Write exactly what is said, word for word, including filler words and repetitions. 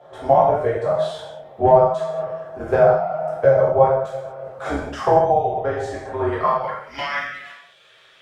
motivate us, what that uh, what control basically our mind